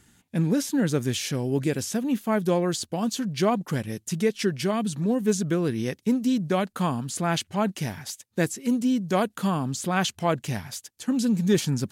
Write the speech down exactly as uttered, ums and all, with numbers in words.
And listeners of this show will get a seventy-five dollars sponsored job credit to get your jobs more visibility at Indeed.com slash podcast. That's Indeed.com slash podcast. Terms and conditions apply.